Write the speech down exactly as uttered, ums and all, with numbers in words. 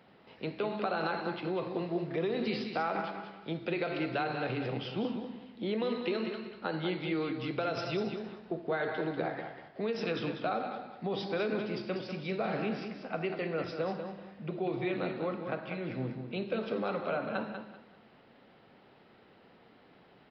Então o Paraná continua como um grande estado em empregabilidade na região sul e mantendo a nível de Brasil o quarto lugar. Com esse resultado, mostramos que estamos seguindo à risca a determinação do governador Ratinho Júnior em transformar o Paraná